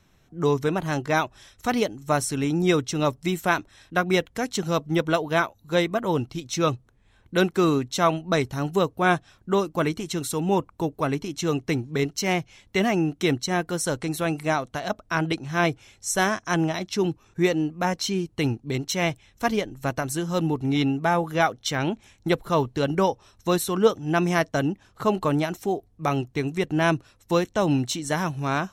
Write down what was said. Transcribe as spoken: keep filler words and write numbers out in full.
Đối với mặt hàng gạo, phát hiện và xử lý nhiều trường hợp vi phạm, đặc biệt các trường hợp nhập lậu gạo gây bất ổn thị trường. Đơn cử trong bảy tháng vừa qua, đội quản lý thị trường số một, Cục Quản lý Thị trường tỉnh Bến Tre tiến hành kiểm tra cơ sở kinh doanh gạo tại ấp An Định hai, xã An Ngãi Trung, huyện Ba Chi, tỉnh Bến Tre, phát hiện và tạm giữ hơn một nghìn bao gạo trắng nhập khẩu từ Ấn Độ với số lượng năm mươi hai tấn, không có nhãn phụ bằng tiếng Việt Nam với tổng trị giá hàng hóa